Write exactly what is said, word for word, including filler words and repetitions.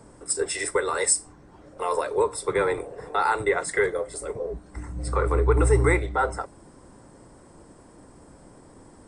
and she just went like this, and I was like, whoops, we're going, like Andy, I screwed, I was just like, whoa, it's quite funny, but nothing really bad's happened.